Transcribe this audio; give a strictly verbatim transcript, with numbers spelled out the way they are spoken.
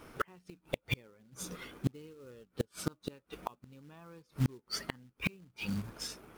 impressive appearance, they were the subject of numerous books and paintings.